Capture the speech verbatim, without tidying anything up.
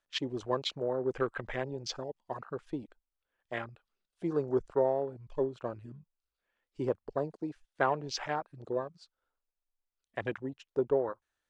She was once more, with her companion's help, on her feet, and, feeling withdrawal imposed on him, he had blankly found his hat and gloves, and had reached the door.